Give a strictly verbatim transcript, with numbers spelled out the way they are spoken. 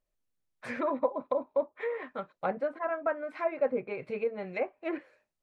아 완전 사랑받는 사위가 되게 되겠는데?